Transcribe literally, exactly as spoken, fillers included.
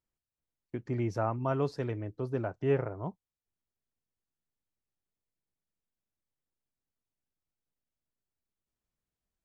que utilizaban más los elementos de la tierra, ¿no?